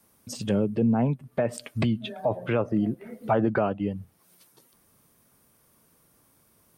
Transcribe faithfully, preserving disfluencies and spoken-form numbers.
Considered the ninth best beach of Brazil by The Guardian.